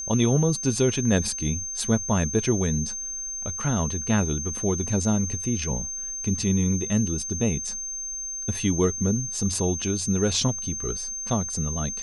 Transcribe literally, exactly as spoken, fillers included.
On the almost deserted Nevsky, swept by a bitter wind, a crowd had gathered before the Kazan cathedral, continuing the endless debate. A few workmen, some soldiers, and the rest shopkeepers, clerks, and the like.